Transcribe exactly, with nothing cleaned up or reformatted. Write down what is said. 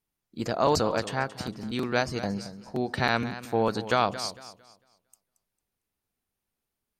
It also attracted new residents who came for the jobs.